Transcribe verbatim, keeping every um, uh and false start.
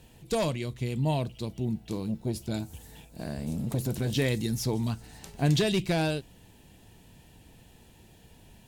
Vittorio, che è morto appunto in questa, eh, in questa tragedia, insomma. Angelica